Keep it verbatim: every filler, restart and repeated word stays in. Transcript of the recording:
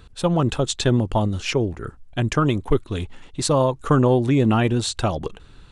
Someone touched him upon the shoulder, and turning quickly, he saw Colonel Leonidas Talbot.